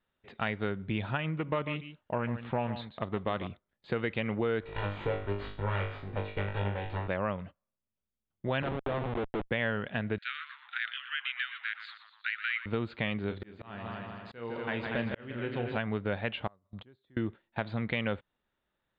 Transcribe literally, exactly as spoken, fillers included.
either behind the body or in front of the body, so they can work as service sprites that you can animate on their own. When I'm done with the bear and the dog, I already know that I like those kinds of designs, so I spend very little time with the hedgehog just to have some kind of